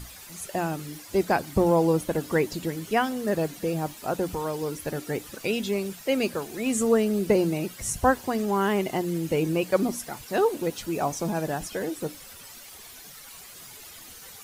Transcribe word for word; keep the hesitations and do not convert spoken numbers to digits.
Um, they've got Barolos that are great to drink young, that are, they have other Barolos that are great for aging. They make a Riesling, they make sparkling wine, and they make a Moscato, which we also have at Esther's.